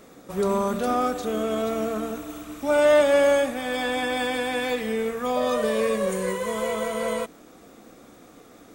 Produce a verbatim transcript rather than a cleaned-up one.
Your daughter, where you rolling river.